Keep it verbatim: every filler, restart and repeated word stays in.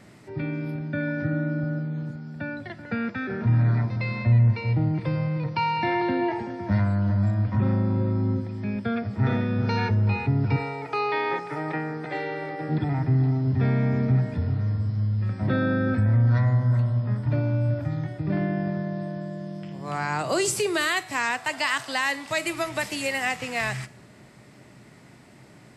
Uy, si Matt, ha? Taga-Aklan. Pwede bang batiin ang ating uh,